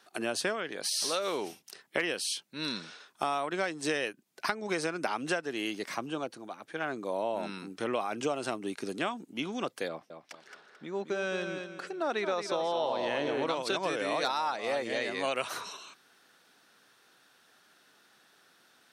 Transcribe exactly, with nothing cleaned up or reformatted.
안녕하세요, 에리어스. Hello. 에리어스. 음. 아, 우리가 이제 한국에서는 남자들이 이게 감정 같은 거 막 표현하는 거 음. 별로 안 좋아하는 사람도 있거든요. 미국은 어때요? 미국은, 미국은 큰 날이라서 예, 영어로, 남자들이 영어로요. 아, 예, 예, 예, 영어로.